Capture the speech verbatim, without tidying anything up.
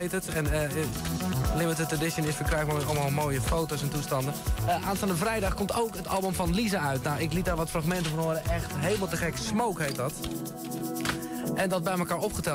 Het. En uh, Limited Edition is verkrijgbaar met allemaal mooie foto's en toestanden. Uh, aanstaande vrijdag komt ook het album van Lisa uit. Nou, ik liet daar wat fragmenten van horen. Echt helemaal te gek. Smoke heet dat. En dat bij elkaar opgeteld.